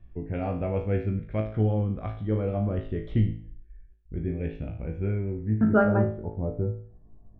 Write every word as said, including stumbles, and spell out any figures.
So, keine Ahnung, damals war ich so mit Quad-Core und acht Gigabyte RAM war ich der King mit dem Rechner, weißt du, wie viel RAM ich offen hatte.